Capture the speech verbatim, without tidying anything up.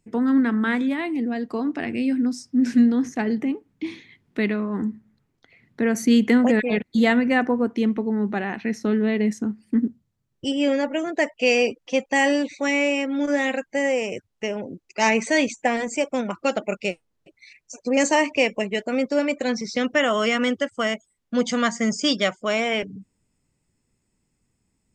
ponga una malla en el balcón para que ellos no, s- no salten, pero, pero sí, tengo que Oye, ver. Y ya me queda poco tiempo como para resolver eso. y una pregunta, ¿qué, qué tal fue mudarte de, de un- a esa distancia con mascota? Porque tú bien sabes que pues yo también tuve mi transición, pero obviamente fue mucho más sencilla, fue